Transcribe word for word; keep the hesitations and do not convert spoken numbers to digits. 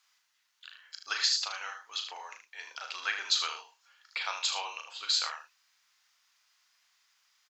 Lichtsteiner was born in Adligenswil, Canton of Lucerne.